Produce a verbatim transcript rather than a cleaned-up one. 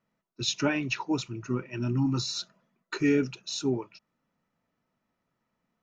The strange horseman drew an enormous curved sword.